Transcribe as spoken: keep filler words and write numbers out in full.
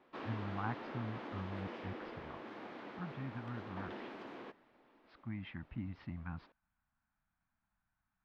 and relaxing on the exhale. Or do the reverse. Squeeze your P C muscle.